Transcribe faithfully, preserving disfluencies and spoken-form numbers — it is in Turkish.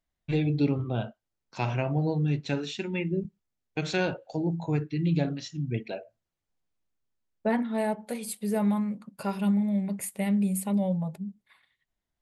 Böyle bir durumda kahraman olmaya çalışır mıydın? Yoksa kolluk kuvvetlerinin gelmesini mi beklerdin? Ben hayatta hiçbir zaman kahraman olmak isteyen bir insan olmadım.